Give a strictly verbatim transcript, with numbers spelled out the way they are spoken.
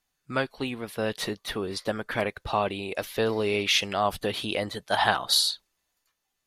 Merkley reverted to his Democratic Party affiliation after he entered the House.